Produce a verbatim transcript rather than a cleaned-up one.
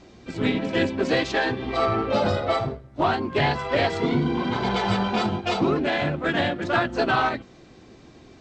Sweet disposition. One guess, guess who? Who never, never starts an argument.